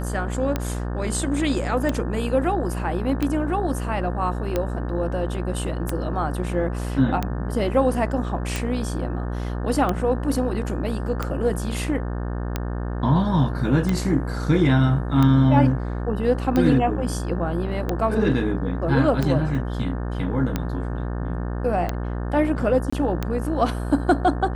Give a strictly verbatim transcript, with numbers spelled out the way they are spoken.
想说我是不是也要再准备一个肉菜，因为毕竟肉菜的话会有很多的这个选择嘛，就是啊，而且肉菜更好吃一些嘛。我想说不行，我就准备一个可乐鸡翅。哦，可乐鸡翅可以啊，嗯，我觉得他们应该会喜欢，因为我告诉你，对对对对对，可乐而且它是甜甜味的嘛，做出来，嗯，对，但是可乐鸡翅我不会做。